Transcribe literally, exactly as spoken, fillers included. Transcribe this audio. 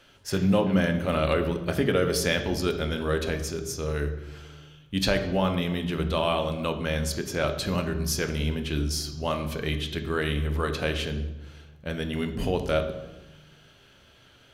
So Knobman kind of over, I think it oversamples it and then rotates it. So you take one image of a dial and Knobman spits out two hundred seventy images, one for each degree of rotation, and then you import that